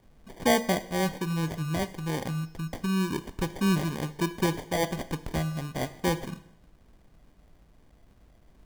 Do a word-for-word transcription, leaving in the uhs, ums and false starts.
said that Ellison was immaculate and would continue its profusion as Good Girl established the plan by fortune.